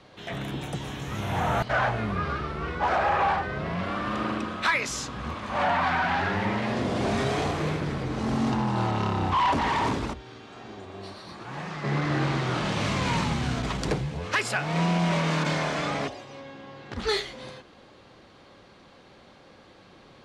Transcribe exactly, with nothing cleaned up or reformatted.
Heiß! Heißer!